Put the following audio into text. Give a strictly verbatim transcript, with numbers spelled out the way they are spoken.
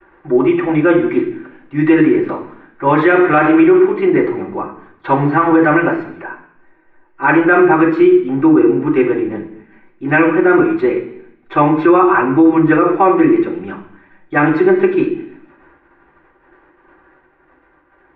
모디 총리가 육 일 뉴델리에서 러시아 블라디미르 푸틴 대통령과 정상회담을 갖습니다. 아린담 바그치 인도 외무부 대변인은 이날 회담 의제에 정치와 안보 문제가 포함될 예정이며 양측은 특히